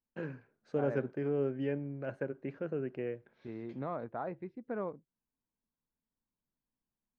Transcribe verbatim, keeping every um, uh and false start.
Son A ver, acertijos bien acertijos, así que sí, no, estaba difícil, pero